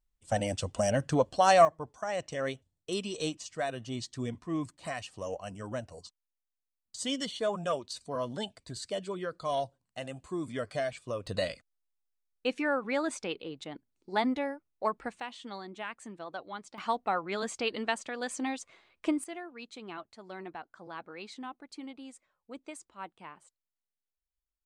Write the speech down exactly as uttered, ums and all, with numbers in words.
financial planner to apply our proprietary eighty-eight strategies to improve cash flow on your rentals. See the show notes for a link to schedule your call and improve your cash flow today. If you're a real estate agent, lender, or professional in Jacksonville that wants to help our real estate investor listeners, consider reaching out to learn about collaboration opportunities with this podcast.